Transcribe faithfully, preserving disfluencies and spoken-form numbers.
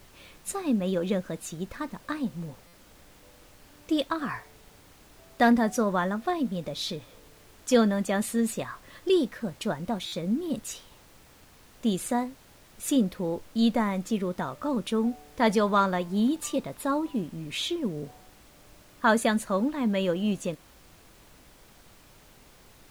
再没有任何其他的爱慕。第二，当他做完了外面的事，就能将思想立刻转到神面前。第三，信徒一旦进入祷告中，他就忘了一切的遭遇与事物，好像从来没有遇见